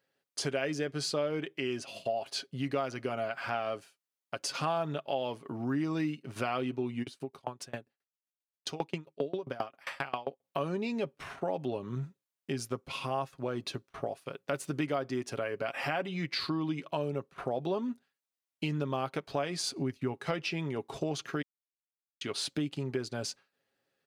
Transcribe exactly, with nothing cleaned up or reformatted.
Today's episode is hot. You guys are going to have a ton of really valuable, useful content talking all about how owning a problem is the pathway to profit. That's the big idea today, about how do you truly own a problem in the marketplace with your coaching, your course creation, your speaking business.